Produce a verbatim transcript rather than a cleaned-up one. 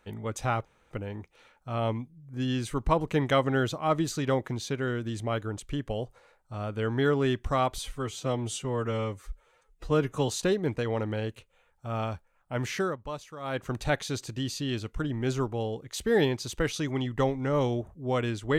what's happening. Um, these Republican governors obviously don't consider these migrants people. Uh, they're merely props for some sort of political statement they want to make. Uh, I'm sure a bus ride from Texas to D C is a pretty miserable experience, especially when you don't know what is waiting